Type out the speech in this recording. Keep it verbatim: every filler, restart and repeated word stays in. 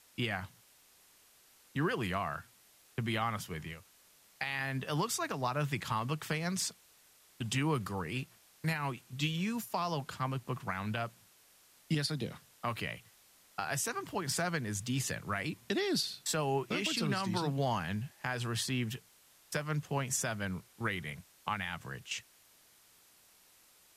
Yeah. You really are, to be honest with you. And it looks like a lot of the comic book fans do agree. Now, do you follow Comic Book Roundup? Yes, I do. Okay. Uh, a seven point seven is decent, right? It is. So issue number one has received seven point seven rating on average.